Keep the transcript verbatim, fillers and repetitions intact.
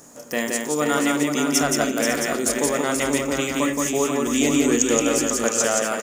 इसको बनाने में तीन साल लग गए और इसको बनाने में तीन पॉइंट चार मिलियन यूएस डॉलर का खर्चा आया।